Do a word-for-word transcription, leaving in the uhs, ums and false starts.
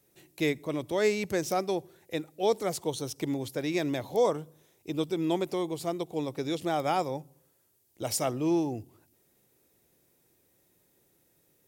que cuando estoy ahí pensando en otras cosas que me gustarían mejor y no, te, no me estoy gozando con lo que Dios me ha dado, la salud,